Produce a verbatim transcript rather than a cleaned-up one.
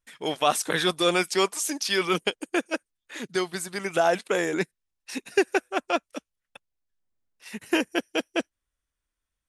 O Vasco ajudou nesse outro sentido, né? Deu visibilidade pra ele.